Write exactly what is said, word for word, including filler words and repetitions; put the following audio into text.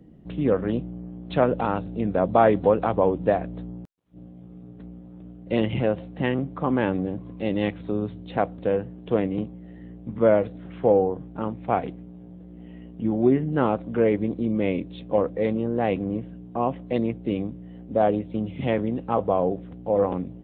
clearly tells us in the Bible about that. In his Ten Commandments in Exodus chapter twenty, verse four and five, you will not graven image or any likeness of anything that is in heaven above or on